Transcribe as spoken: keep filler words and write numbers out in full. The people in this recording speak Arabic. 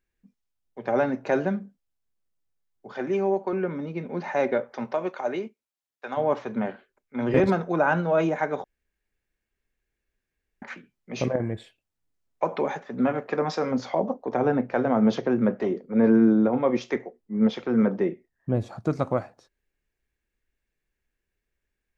وتعالى نتكلم، وخليه هو كل ما نيجي نقول حاجة تنطبق عليه تنور في دماغك من غير ما ماشي. نقول عنه أي حاجة خالص فيه. ماشي. تمام ماشي. حط واحد في دماغك كده مثلا من صحابك، وتعالى نتكلم عن المشاكل المادية من اللي هم بيشتكوا من المشاكل المادية. ماشي، حطيت لك واحد.